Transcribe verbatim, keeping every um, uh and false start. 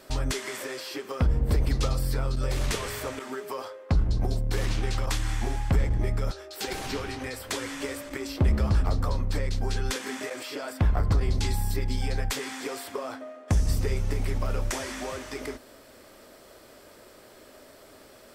My niggas that shiver, thinking about South Lake, thoughts on the river. Move back, nigga, move back, nigga. Fake Jordan, that's whack ass bitch, nigga. I come back with eleven damn shots. I claim this city and I take your spot. Stay thinking about a white one, thinking